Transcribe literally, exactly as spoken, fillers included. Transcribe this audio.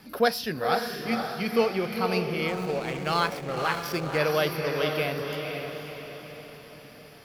Question, right? You, you thought you were coming here for a nice, relaxing getaway for the weekend.